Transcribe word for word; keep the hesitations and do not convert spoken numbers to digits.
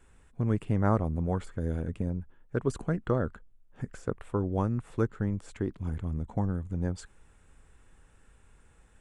When we came out on the Morskaya again, it was quite dark, except for one flickering streetlight on the corner of the Nevsky.